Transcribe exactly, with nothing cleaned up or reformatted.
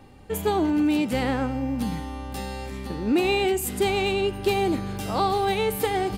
Slow me down, mistaken, always second.